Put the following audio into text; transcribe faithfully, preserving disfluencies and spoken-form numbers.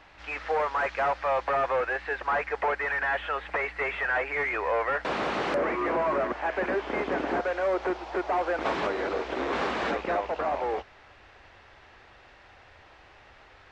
Key four, Mike Alpha Bravo. This is Mike aboard the International Space Station. I hear you, over. Thank you, over. Happy New Season. Happy New two thousand. Mike Alpha Bravo.